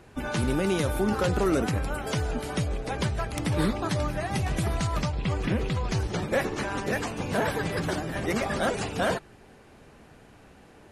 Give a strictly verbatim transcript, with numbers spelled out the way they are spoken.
இனிமே நீ ஃபுல் கண்ட்ரோல்ல இருக்க. எங்க